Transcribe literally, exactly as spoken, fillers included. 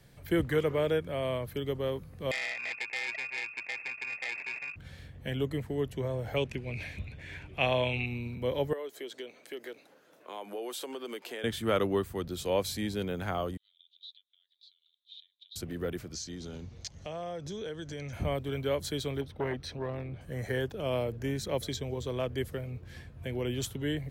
I feel good about it. I uh, feel good about uh, my preparation for two thousand twenty-five season, and looking forward to a healthy one. um, but overall, it feels good. Feel good. Um, what were some of the mechanics you had to work for this off season, and how you just get back into shape to be ready for the season? Uh, do everything uh, during the off season: lift weights, run, and hit. Uh, this off season was a lot different than what it used to be.